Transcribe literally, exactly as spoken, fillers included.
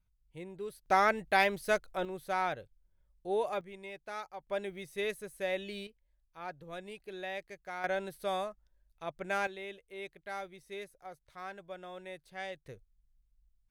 हिन्दुस्तान टाइम्सक अनुसार, ओ अभिनेता अपन विशेष शैली आ ध्वनिक लयक कारणसँ अपना लेल एक टा विशेष स्थान बनओने छथि।